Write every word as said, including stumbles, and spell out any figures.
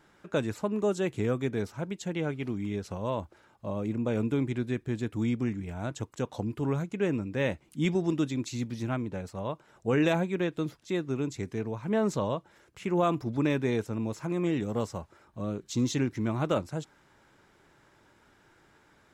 까지 선거제 개혁에 대해서 합의 처리하기로 위해서 어, 이른바 연동 비례대표제 도입을 위한 적극 검토를 하기로 했는데 이 부분도 지금 지지부진합니다. 그래서 원래 하기로 했던 숙제들은 제대로 하면서 필요한 부분에 대해서는 뭐 상임위를 열어서 어, 진실을 규명하던 사실